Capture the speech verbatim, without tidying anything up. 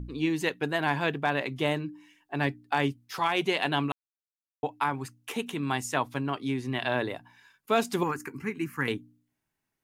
use it, but then I heard about it again, and I, I tried it, and I'm like, well, I was kicking myself for not using it earlier. First of all, it's completely free.